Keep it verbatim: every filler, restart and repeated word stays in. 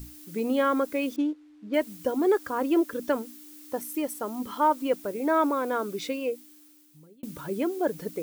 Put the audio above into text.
विनियामकैः यत् दमनकार्यं कृतं तस्य सम्भाव्यपरिणामानां विषये मयि भयं वर्धते।